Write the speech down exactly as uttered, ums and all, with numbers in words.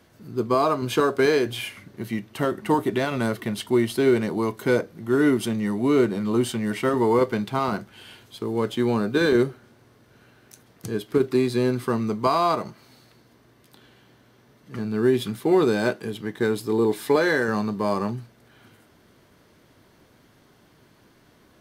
The bottom sharp edge, if you tor torque it down enough, can squeeze through, and it will cut grooves in your wood and loosen your servo up in time. So what you want to do is put these in from the bottom. And the reason for that is because the little flare on the bottom